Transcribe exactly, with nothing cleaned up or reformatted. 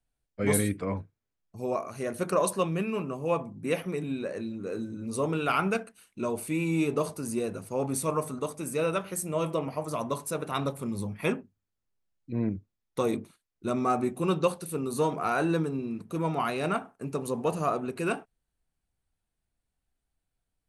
اه يا بص، ريت اه. هو هي الفكرة أصلا منه إن هو بيحمي ال ال النظام اللي عندك لو في ضغط زيادة، فهو بيصرف الضغط الزيادة ده بحيث إن هو يفضل محافظ على الضغط ثابت عندك في النظام. حلو. امم. طيب، لما بيكون الضغط في النظام أقل من قيمة معينة أنت مظبطها قبل كده،